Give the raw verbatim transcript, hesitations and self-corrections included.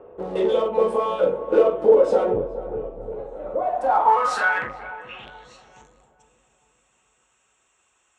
In love my vibe, love portion. What the ocean?